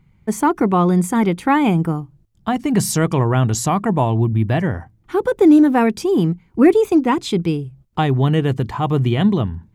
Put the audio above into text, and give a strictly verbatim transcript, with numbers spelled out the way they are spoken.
A soccer ball inside a triangle. I think a circle around a soccer ball would be better. How about the name of our team? Where do you think that should be? I want it at the top of the emblem.